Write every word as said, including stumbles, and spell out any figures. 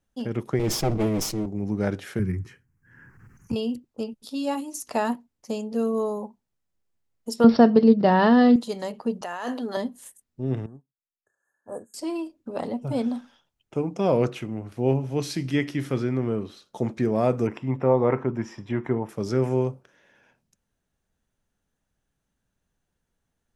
Sim, Quero conhecer bem, assim, algum lugar diferente. sim, tem que arriscar, tendo responsabilidade, né? Cuidado, né? Uhum. Sim, vale a pena. Então tá ótimo. Vou, vou seguir aqui fazendo meus compilado aqui. Então agora que eu decidi o que eu vou fazer, eu vou